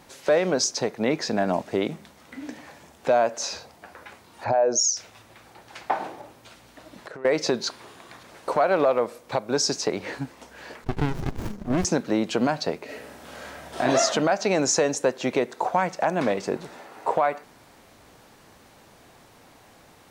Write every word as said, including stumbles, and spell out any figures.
famous techniques in N L P that has created quite a lot of publicity, reasonably dramatic. And it's dramatic in the sense that you get quite animated, quite